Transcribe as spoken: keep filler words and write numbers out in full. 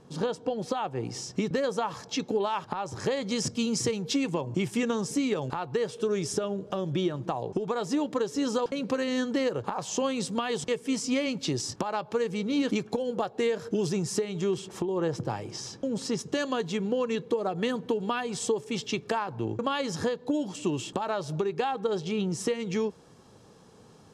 os responsáveis e desarticular as redes que incentivam e financiam a destruição ambiental. O Brasil precisa empreender ações mais eficientes para prevenir e combater os incêndios florestais. Um sistema de monitoramento mais sofisticado, mais recursos para as brigadas de incêndio